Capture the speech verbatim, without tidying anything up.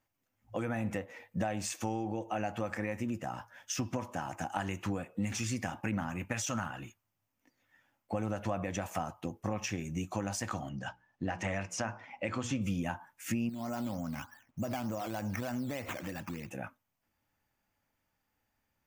Ovviamente dai sfogo alla tua creatività, supportata alle tue necessità primarie personali. Qualora tu abbia già fatto, procedi con la seconda, la terza e così via fino alla nona, badando alla grandezza della pietra.